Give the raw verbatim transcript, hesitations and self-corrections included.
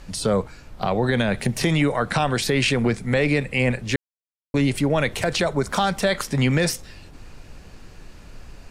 So uh, we're going to continue our conversation with Megan and Jeremy. If you want to catch up with context and you missed